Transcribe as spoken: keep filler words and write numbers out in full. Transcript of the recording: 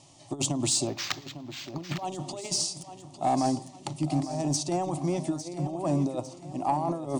Verse number six. Verse number six. When you find your place, um, I, if you can go ahead and stand with me if you're able in, the, in honor of